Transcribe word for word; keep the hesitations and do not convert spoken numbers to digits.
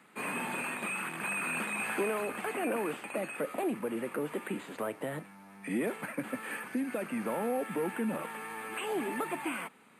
You know, I got no respect for anybody that goes to pieces like that. Yep. Seems like he's all broken up. Hey, look at that.